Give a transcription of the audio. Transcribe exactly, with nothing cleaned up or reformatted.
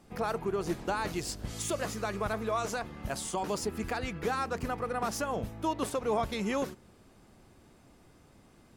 Claro, curiosidades sobre a cidade maravilhosa, é só você ficar ligado aqui na programação. Tudo sobre o Rock in Rio